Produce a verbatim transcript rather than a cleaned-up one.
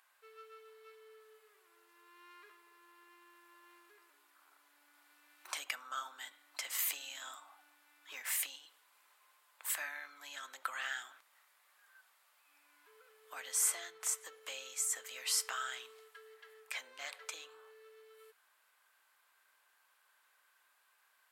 Take a moment to feel your feet firmly on the ground, or to sense the base of your spine connecting